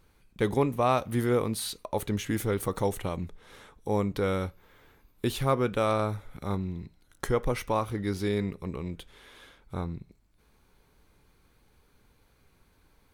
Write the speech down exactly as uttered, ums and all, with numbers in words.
Der Grund war, wie wir uns auf dem Spielfeld verkauft haben. Und äh, ich habe da ähm, Körpersprache gesehen und, und ähm,